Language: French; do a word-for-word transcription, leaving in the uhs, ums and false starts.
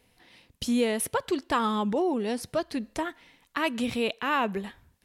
Puis euh, c'est pas tout le temps beau, là, c'est pas tout le temps agréable.